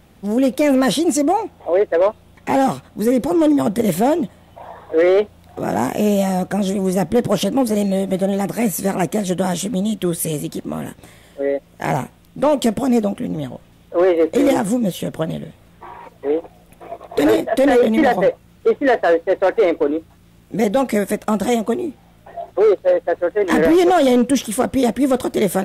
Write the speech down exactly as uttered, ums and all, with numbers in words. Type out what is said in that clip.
Vous voulez quinze machines, c'est bon? Oui, c'est bon. Alors, vous allez prendre mon numéro de téléphone. Oui. Voilà, et euh, quand je vais vous appeler prochainement, vous allez me, me donner l'adresse vers laquelle je dois acheminer tous ces équipements-là. Oui. Voilà. Donc, prenez donc le numéro. Oui, j'ai Il est à vous, monsieur, prenez-le. Oui. Tenez, euh, tenez le numéro. Là, ici, là, c'est sorti inconnu. Mais donc, euh, faites entrer inconnu. Oui, c'est sorti. Appuyez, non, il y a une touche qu'il faut appuyer. Appuyez votre téléphone.